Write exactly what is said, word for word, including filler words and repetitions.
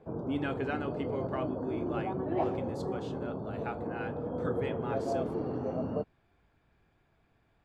You know, because I know people are probably like looking this question up, like how can I prevent myself from